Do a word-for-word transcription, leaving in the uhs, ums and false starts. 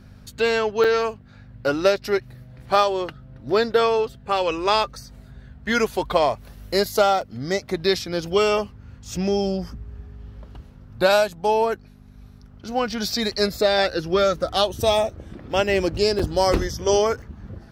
steering wheel, electric, power windows, power locks. Beautiful car. Inside, mint condition as well. Smooth dashboard. Just want you to see the inside as well as the outside. My name again is Maurice Lord.